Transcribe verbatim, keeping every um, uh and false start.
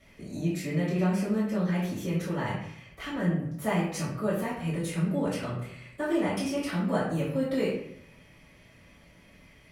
移植呢，这张身份证还体现出来他们在整个栽培的全过程。那未来这些场馆也会对